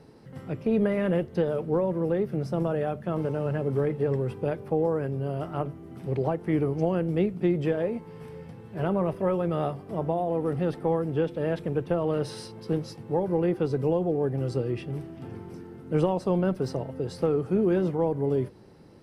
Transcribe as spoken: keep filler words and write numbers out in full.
A key man at uh, World Relief, and somebody I've come to know and have a great deal of respect for, and uh, I would like for you to, one, meet P J, and I'm going to throw him a, a ball over in his court and just ask him to tell us, since World Relief is a global organization, there's also a Memphis office, so who is World Relief?